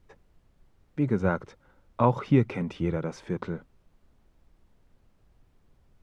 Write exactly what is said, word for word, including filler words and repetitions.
Wie gesagt, auch hier kennt jeder das Viertel.